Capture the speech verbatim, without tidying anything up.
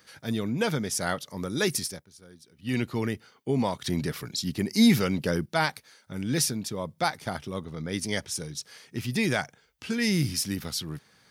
and you'll never miss out on the latest episodes of Unicorny or Marketing Difference. You can even go back and listen to our back catalogue of amazing episodes. If you do that, please leave us a review.